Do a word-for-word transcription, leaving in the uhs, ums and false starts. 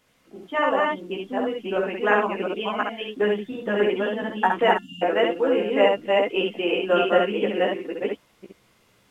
escuchar las inquietudes y los reclamos que tienen los distintos derechos, hacer, ¿verdad? Puede ser este, los servicios de la Secretaría